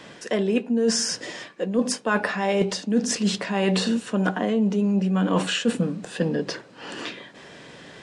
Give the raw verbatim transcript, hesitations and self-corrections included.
Erlebnis, Nutzbarkeit, Nützlichkeit von allen Dingen, die man auf Schiffen findet.